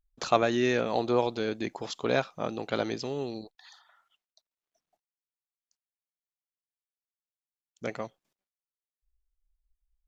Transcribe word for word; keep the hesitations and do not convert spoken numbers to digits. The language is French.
travailler euh, en dehors de- des cours scolaires, euh, donc à la maison ou... D'accord.